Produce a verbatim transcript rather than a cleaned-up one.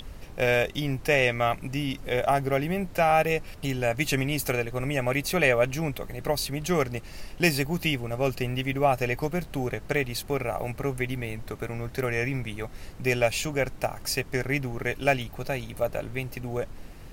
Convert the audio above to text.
eh, in tema di eh, agroalimentare. Il vice ministro dell'economia Maurizio Leo ha aggiunto che nei prossimi giorni l'esecutivo, una volta individuate le coperture, predisporrà un provvedimento per un ulteriore rinvio della sugar tax e per ridurre l'aliquota I V A dal ventidue